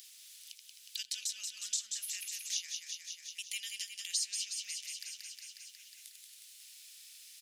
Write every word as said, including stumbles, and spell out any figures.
Tots els balcons són de ferro forjat i tenen decoració geomètrica.